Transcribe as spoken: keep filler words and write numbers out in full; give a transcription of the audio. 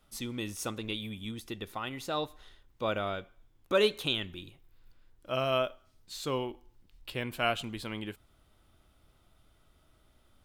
assume is something that you use to define yourself, but uh, but it can be. Uh, so can fashion be something you define?